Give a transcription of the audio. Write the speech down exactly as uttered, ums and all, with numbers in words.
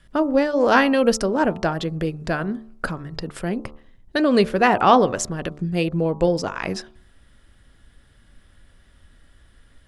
"Oh well, I noticed a lot of dodging being done," commented Frank. "And only for that all of us might have made more bullseyes."